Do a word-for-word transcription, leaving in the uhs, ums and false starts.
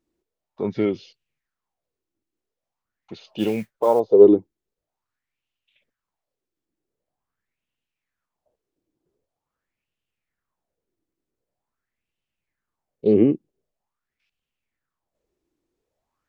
Entonces, pues tiro un paro a saberle. Ujú.